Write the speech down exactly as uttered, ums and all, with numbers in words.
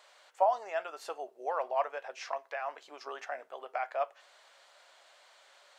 Following the end of the Civil War, a lot of it had shrunk down, but he was really trying to build it back up.